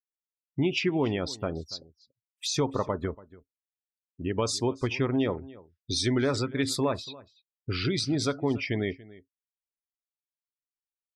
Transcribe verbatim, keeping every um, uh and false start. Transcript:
Ничего не останется. Все пропадет. Небосвод почернел. Земля затряслась. Жизни закончены.